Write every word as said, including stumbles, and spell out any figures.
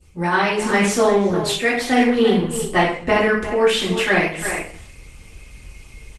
Rise, my soul, and stretch thy wings, thy better portion treads.